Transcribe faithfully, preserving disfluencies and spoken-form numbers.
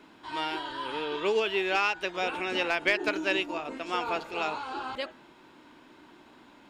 रोज़ रात वठण जे लाइ बहितर तरीक़ो आहे, तमामु फर्स्ट क्लास।